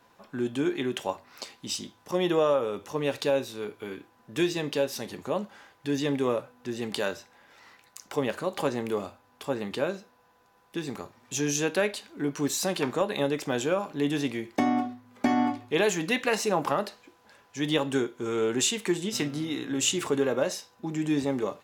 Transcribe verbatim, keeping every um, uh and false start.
le deux et le trois. Ici, premier doigt, euh, première case, euh, deuxième case, cinquième corde, deuxième doigt, deuxième case, première corde, troisième doigt, troisième case, deuxième corde. J'attaque le pouce, cinquième corde, et index majeur, les deux aigus. Et là, je vais déplacer l'empreinte, je vais dire deux. Euh, le chiffre que je dis, c'est le, le chiffre de la basse ou du deuxième doigt.